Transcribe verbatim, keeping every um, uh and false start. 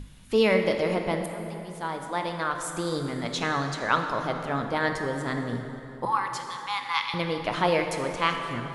feared that there had been something besides letting off steam in the challenge her uncle had thrown down to his enemy, or to the men that enemy could hire to attack him.